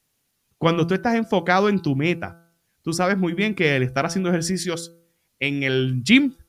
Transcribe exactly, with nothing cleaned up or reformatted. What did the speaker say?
Cuando tú estás enfocado en tu meta, tú sabes muy bien que el estar haciendo ejercicios en el gym